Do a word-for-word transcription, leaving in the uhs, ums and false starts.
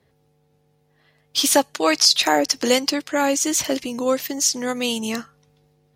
He supports charitable enterprises helping orphans in Romania.